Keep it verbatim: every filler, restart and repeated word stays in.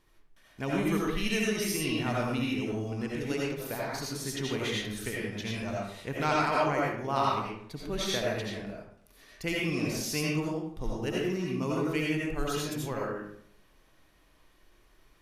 Now, we've repeatedly seen how the media will manipulate the facts of the situation to fit an agenda, if not outright lie to push that agenda, taking a single politically motivated person's word